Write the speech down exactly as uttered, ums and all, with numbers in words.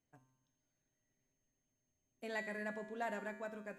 En la carrera popular habrá cuatro categorías.